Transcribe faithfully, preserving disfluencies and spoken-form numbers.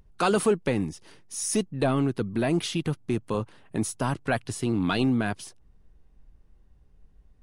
colorful pens, sit down with a blank sheet of paper and start practicing mind maps